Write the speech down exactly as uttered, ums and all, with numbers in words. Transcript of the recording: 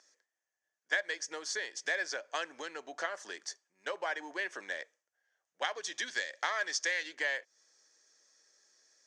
That makes no sense. That is an unwinnable conflict. Nobody will win from that. Why would you do that? I understand you got